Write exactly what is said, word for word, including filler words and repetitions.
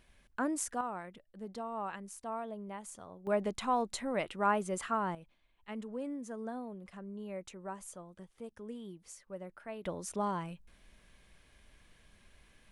Unscarred, the daw and starling nestle where the tall turret rises high, and winds alone come near to rustle the thick leaves where their cradles lie.